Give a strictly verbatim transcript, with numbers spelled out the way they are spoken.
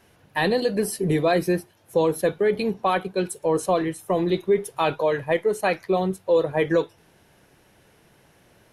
Analogous devices for separating particles or solids from liquids are called hydrocyclones or hydrocoalers.